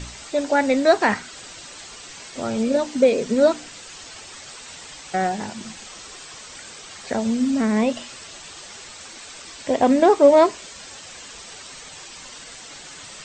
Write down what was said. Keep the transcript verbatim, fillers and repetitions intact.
Liên quan đến nước à? Vòi nước, bể nước, à, chống mái, cái ấm nước đúng không?